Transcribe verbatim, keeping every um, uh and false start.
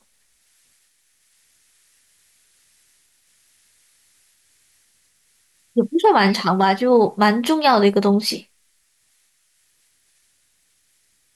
也不算蛮长吧，就蛮重要的一个东西。